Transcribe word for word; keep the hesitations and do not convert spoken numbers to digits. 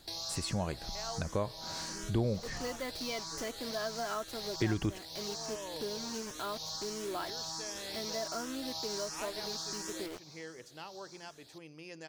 session arrive, d'accord ? Donc, et le taux.